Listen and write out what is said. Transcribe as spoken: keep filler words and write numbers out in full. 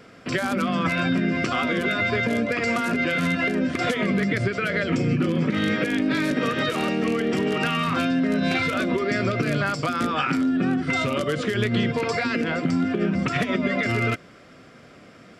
Ganó, adelante, ponte en marcha, gente que se traga el mundo, mire esto, yo soy una, sacudiéndote la pava, sabes que el equipo gana, gente que se traga